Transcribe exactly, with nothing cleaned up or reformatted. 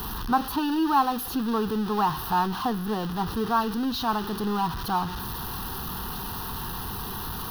Mae'r teulu welais ti flwyddyn ddiwetha yn hyfryd, felly rhaid i ni siarad gyda nhw eto.